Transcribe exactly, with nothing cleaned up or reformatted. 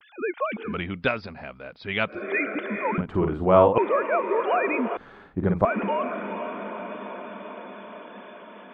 they find somebody who doesn't have that. So you got the to it as well. You can find